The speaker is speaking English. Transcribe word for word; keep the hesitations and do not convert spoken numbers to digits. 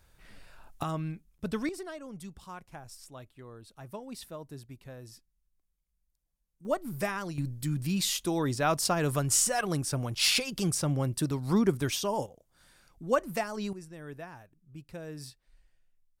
Um, but the reason I don't do podcasts like yours, I've always felt, is because what value do these stories, outside of unsettling someone, shaking someone to the root of their soul, what value is there in that? Because